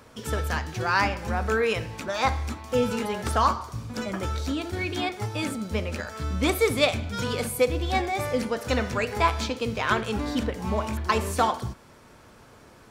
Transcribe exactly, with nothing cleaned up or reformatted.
so it's not dry and rubbery and bleh, is using salt, and the key ingredient is vinegar. This is it. The acidity in this is what's gonna break that chicken down and keep it moist. I salt